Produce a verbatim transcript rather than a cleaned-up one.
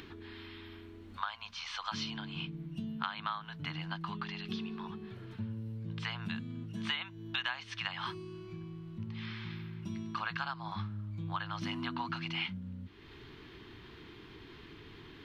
毎日忙しいのに合間を縫って連絡をくれる君も全部全部大好きだよ。これからも俺の全力をかけて